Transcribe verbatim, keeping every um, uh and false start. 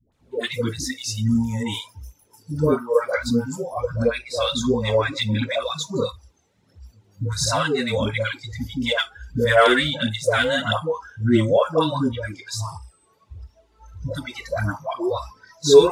Jadi dari segi dunia ni, dua-dua orang tak semua antara kisah semua yang wajib lebih awak suka. Besarnya reward dia kalau kita fikir nak Ferrari dan istana nak reward Allah ni lagi besar. Tapi kita tak nampak luar. So